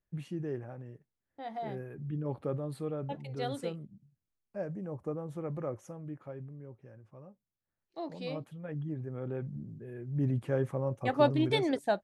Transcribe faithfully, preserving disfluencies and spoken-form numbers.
bir şey değil hani. He he. E, bir noktadan sonra Sakıncalı değil. dönsem, he, bir noktadan sonra bıraksam bir kaybım yok yani falan. Onun Okey. hatırına girdim öyle, e, bir iki ay falan takıldım Yapabildin biraz. mi